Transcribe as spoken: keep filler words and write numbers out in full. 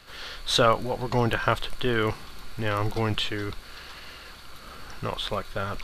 So what we're going to have to do now, I'm going to not select that.